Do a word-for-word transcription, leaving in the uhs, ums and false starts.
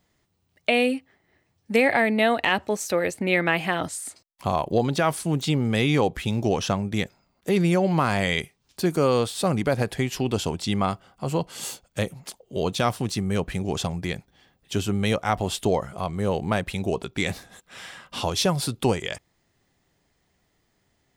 A. There are no Apple stores near my house. 好，我们家附近没有苹果商店。诶，你有买这个上礼拜才推出的手机吗？他说，诶，我家附近没有苹果商店，就是没有 Apple Store 啊，没有卖苹果的店，好像是对耶。